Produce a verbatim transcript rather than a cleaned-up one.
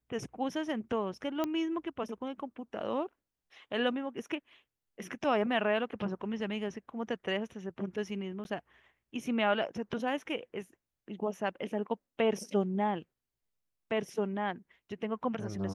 Te excusas en todo. Es que es lo mismo que pasó con el computador. Es lo mismo que es que es que todavía me arrea lo que pasó con mis amigas. Es que cómo te atreves hasta ese punto de cinismo. O sea, y si me habla, o sea, tú sabes que es el WhatsApp es algo personal, personal. Yo tengo conversaciones